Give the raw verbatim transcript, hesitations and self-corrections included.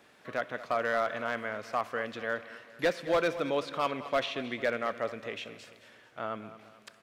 Arquitecta Cloudera, and I'm a software engineer. Guess what is the most common question we get in our presentations? Um,